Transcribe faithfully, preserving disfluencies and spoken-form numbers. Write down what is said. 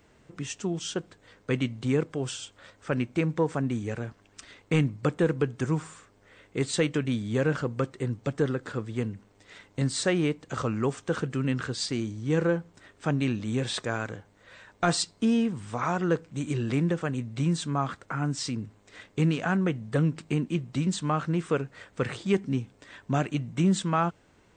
op die stoel sit by die deurpos van die tempel van die Here, en bitter bedroef het sy tot die Here gebid en bitterlik geween. En sy het 'n gelofte gedoen en gesê, Here van die leerskare, as U waarlik die ellende van U diensmaagd aansien, en U aan my dink, en U diensmaagd nie ver, vergeet nie, maar U diensmaagd